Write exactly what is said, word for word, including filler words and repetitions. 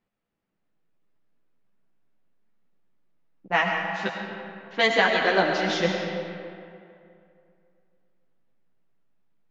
来分分享你的冷知识。